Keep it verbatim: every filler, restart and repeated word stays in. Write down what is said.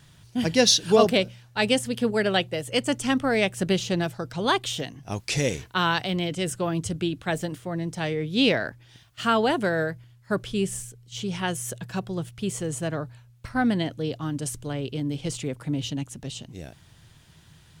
I guess, well... Okay, I guess we could word it like this. It's a temporary exhibition of her collection. Okay. Uh, and it is going to be present for an entire year. However, her piece, she has a couple of pieces that are permanently on display in the History of Cremation exhibition. Yeah.